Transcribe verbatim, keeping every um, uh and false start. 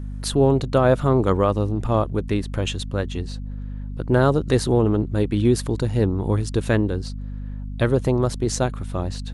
sworn to die of hunger rather than part with these precious pledges. But now that this ornament may be useful to him or his defenders, everything must be sacrificed,